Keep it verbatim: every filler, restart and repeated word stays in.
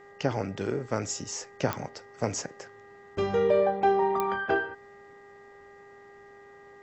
quarante-deux, vingt-six, quarante, vingt-sept.